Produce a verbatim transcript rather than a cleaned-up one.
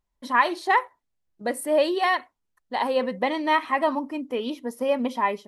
مش عايشة، بس هي، لا هي بتبان انها حاجة ممكن تعيش بس هي مش عايشة.